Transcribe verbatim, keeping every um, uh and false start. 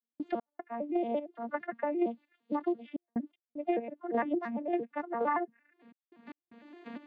calle, toda la calle, la policía, me quedé por la imagen del carnaval.